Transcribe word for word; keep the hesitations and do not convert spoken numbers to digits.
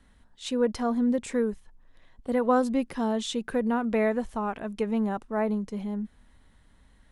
She would tell him the truth, that it was because she could not bear the thought of giving up writing to him.